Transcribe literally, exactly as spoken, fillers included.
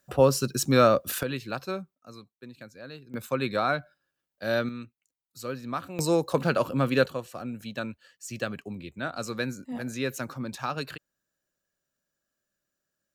postet, ist mir völlig Latte. Also bin ich ganz ehrlich, ist mir voll egal. Ähm, soll sie machen so, kommt halt auch immer wieder drauf an, wie dann sie damit umgeht, ne? Also wenn, s- Ja. wenn sie jetzt dann Kommentare kriegt,